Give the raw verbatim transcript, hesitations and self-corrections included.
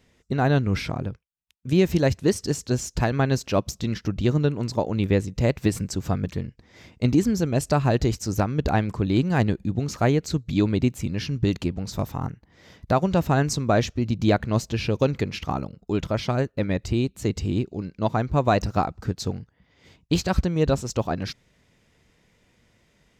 in einer Nussschale. Wie ihr vielleicht wisst, ist es Teil meines Jobs, den Studierenden unserer Universität Wissen zu vermitteln. In diesem Semester halte ich zusammen mit einem Kollegen eine Übungsreihe zu biomedizinischen Bildgebungsverfahren. Darunter fallen zum Beispiel die diagnostische Röntgenstrahlung, Ultraschall, M R T, C T und noch ein paar weitere Abkürzungen. Ich dachte mir, dass es doch eine